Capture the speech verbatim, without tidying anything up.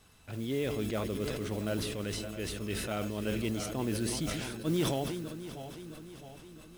Barnier regarde votre journal sur la situation des femmes en Afghanistan, mais aussi en Iran.